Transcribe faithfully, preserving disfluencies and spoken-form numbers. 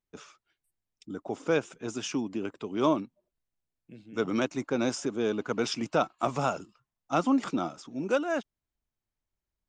לכופף איזשהו דירקטוריון, ובאמת להיכנס ולקבל שליטה. אבל, אז הוא נכנס, הוא מגלה